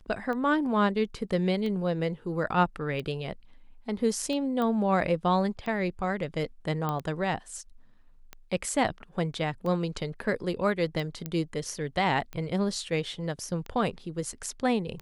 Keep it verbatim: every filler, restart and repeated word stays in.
but her mind wandered to the men and women who were operating it, and who seemed no more a voluntary part of it than all the rest, except when Jack Wilmington curtly ordered them to do this or that in illustration of some point he was explaining.